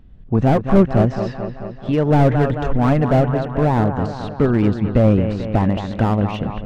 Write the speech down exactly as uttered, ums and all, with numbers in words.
Without protest, he allowed her to twine about his brow the spurious bay of Spanish scholarship.